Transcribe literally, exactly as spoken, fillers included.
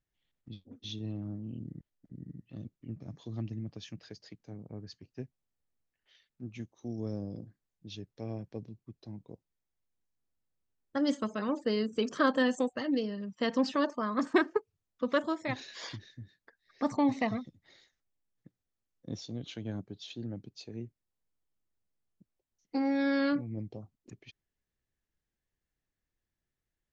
J'ai un, un- un programme d'alimentation très strict à, à respecter. Du coup, euh, j'ai pas, pas beaucoup de temps encore. Ah, mais sincèrement, c'est c'est ultra intéressant ça, mais euh, fais attention à toi, hein. Faut pas trop faire. Pas trop en faire, hein. Et sinon, tu regardes un peu de film, un peu de série, Hum, ou même pas. Et puis,